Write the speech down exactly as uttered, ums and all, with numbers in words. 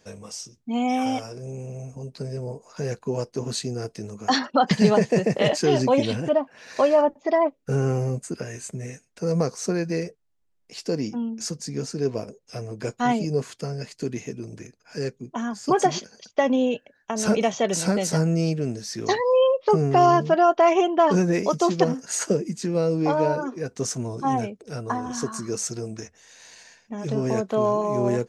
ございます。いねやー、うん、本当にでも早く終わってほしいなっていうのが え。わかります。正直な、親つらい。親はつらい。うん、辛いですね。ただまあ、それで一人うん。卒業すれば、あの、学はい。費の負担が一人減るんで、早くあ、まだ卒業、し下に、あの、いさ、らっしゃるんですさ、ね、じゃあ。三人いるんですよ。さんにん、そっか、そうん。れは大変だ。それで一番、お父さん。そう、一番上があやっとその、あ、いな、はい。あの、卒業ああ、するんで、なるほようやく、ようやど。